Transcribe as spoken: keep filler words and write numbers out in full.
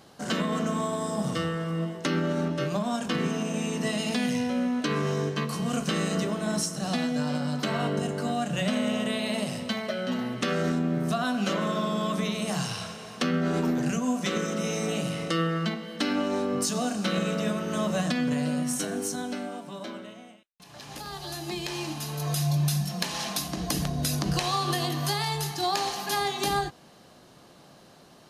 Sono morbide curve di una strada da percorrere, vanno via ruvidi giorni di un novembre senza nuvole. Parlami come il vento fra gli altri.